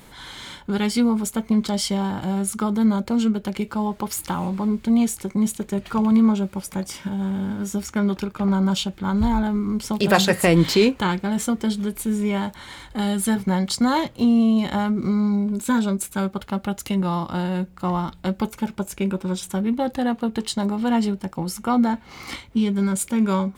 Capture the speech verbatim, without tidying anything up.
wyraziło w ostatnim czasie zgodę na to, żeby takie koło powstało, bo to nie jest, niestety koło nie może powstać ze względu tylko na nasze plany, ale są I wasze decyzje, chęci. Tak, ale są też decyzje zewnętrzne i zarząd cały Podkarpackiego Koła, Podkarpackiego Towarzystwa Biblioterapeutycznego wyraził taką zgodę i jedenastego